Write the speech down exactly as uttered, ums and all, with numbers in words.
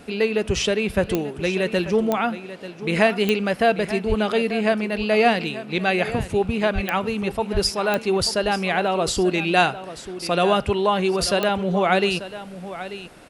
الليلة الشريفة ليلة الجمعة بهذه المثابة دون غيرها من الليالي لما يحف بها من عظيم فضل الصلاة والسلام على رسول الله صلوات الله وسلامه عليه.